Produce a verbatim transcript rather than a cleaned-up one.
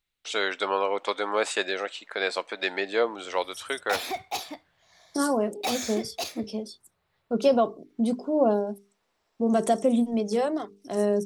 Je, je demanderai autour de moi s'il y a des gens qui connaissent un peu des médiums ou ce genre de trucs. Ouais. Ah ouais, ok, ok. Ok, bon, du coup, euh, bon, bah, t'appelles une médium. Euh,